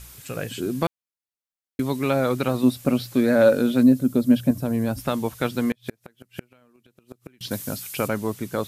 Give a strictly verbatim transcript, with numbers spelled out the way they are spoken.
wczorajszy. I w ogóle od razu sprostuję, że nie tylko z mieszkańcami miasta, bo w każdym mieście jest tak, że przyjeżdżają ludzie też z okolicznych miast. Wczoraj było kilka osób